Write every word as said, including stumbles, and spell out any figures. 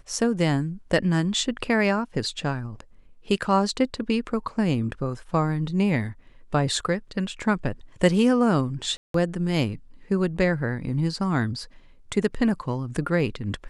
So then, that none should carry off his child, he caused it to be proclaimed both far and near, by script and trumpet, that he alone should wed the maid who would bear her in his arms to the pinnacle of the great and